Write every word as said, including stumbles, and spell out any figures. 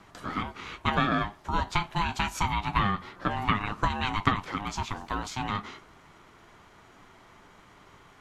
那么我针对这次的这个两人会面的大谈的些什么东西呢？